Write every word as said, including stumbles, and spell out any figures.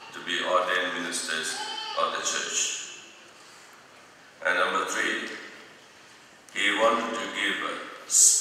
to be ordained ministers of the church. And number three, he wanted to give